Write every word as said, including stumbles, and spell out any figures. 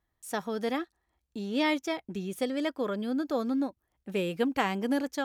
സഹോദരാ, ഈ ആഴ്ച ഡീസൽ വില കുറഞ്ഞൂന്ന് തോന്നുന്നു. വേഗം ടാങ്ക് നിറച്ചോ.